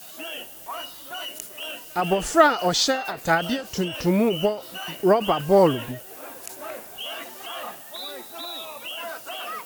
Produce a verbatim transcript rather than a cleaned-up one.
Abofra ohye atade tuntumu bo rubber ball bi